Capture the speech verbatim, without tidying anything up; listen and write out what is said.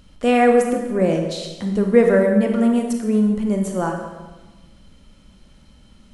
There was the bridge, and the river nibbling its green peninsula.